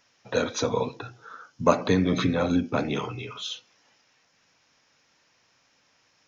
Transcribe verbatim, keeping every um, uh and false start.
La terza volta, battendo in finale il Panionios.